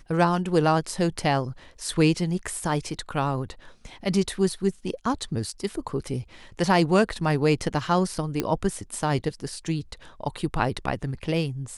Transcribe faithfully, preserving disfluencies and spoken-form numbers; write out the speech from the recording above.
Around Willard's hotel swayed an excited crowd, and it was with the utmost difficulty that I worked my way to the house on the opposite side of the street occupied by the McLeans.